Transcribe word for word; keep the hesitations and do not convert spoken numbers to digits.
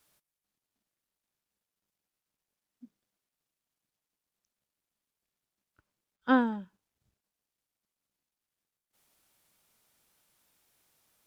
อา